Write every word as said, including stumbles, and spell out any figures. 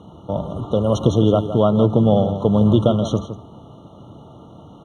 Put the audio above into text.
Tenemos que seguir actuando como, como indican esos